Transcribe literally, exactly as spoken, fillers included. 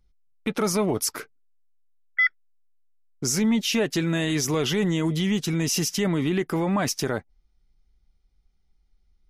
Петрозаводск. Замечательное изложение удивительной системы великого мастера.